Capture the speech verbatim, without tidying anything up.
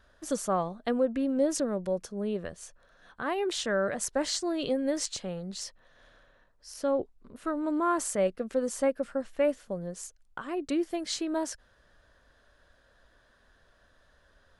us all and would be miserable to leave us, I am sure, especially in this change. So, for Mamma's sake and for the sake of her faithfulness, I do think she must